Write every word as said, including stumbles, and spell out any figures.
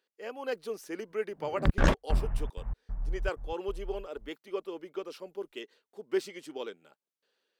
এমন একজন সেলিব্রিটি পাওয়াটা কিন্তু অসহ্যকর, যিনি তার কর্মজীবন আর ব্যক্তিগত অভিজ্ঞতা সম্পর্কে খুব বেশি কিছু বলেন না।